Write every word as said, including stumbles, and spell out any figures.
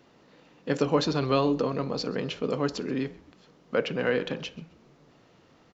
If the horse is unwell, the owner must arrange for the horse to receive veterinary attention.